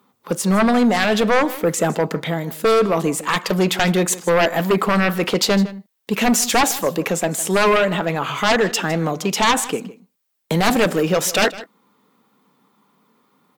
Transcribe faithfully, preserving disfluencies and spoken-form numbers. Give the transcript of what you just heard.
What's normally manageable, for example, preparing food while he's actively trying to explore every corner of the kitchen, becomes stressful because I'm slower and having a harder time multitasking. Inevitably, he'll start